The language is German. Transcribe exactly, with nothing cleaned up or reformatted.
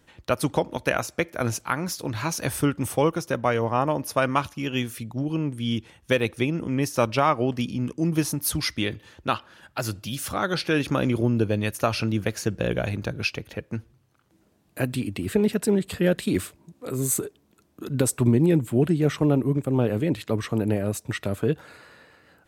Dazu kommt noch der Aspekt eines angst- und hasserfüllten Volkes der Bajoraner und zwei machtgierige Figuren wie Vedek Win und Mister Jaro, die ihnen unwissend zuspielen. Na, also die Frage stelle ich mal in die Runde, wenn jetzt da schon die Wechselbelger hintergesteckt hätten. Ja, die Idee finde ich ja ziemlich kreativ. Also es, das Dominion wurde ja schon dann irgendwann mal erwähnt, ich glaube schon in der ersten Staffel.